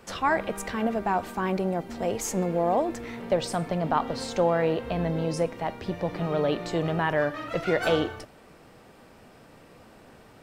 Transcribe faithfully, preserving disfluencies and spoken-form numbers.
Heart, it's kind of about finding your place in the world. There's something about the story and the music that people can relate to, no matter if you're eight